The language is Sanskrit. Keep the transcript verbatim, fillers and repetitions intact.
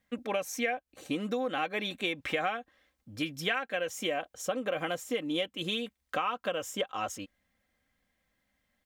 पुरस्य हिन्दूनागरिकेभ्यः जिज़्याकरस्य सङ्ग्रहणस्य नियतिः काकरस्य आसीत्।